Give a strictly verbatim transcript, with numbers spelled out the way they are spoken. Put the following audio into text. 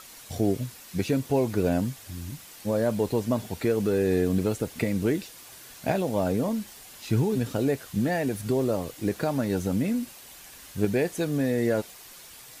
בחור בשם פול גרם, הוא היה באותו זמן חוקר באוניברסיטת קיימברידג', היה לו רעיון שהוא מחלק מאה אלף דולר לכמה יזמים, ובעצם